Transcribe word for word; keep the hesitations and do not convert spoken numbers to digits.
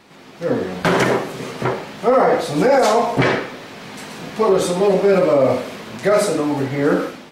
There we go. Alright, so now put us a little bit of a gusset over here.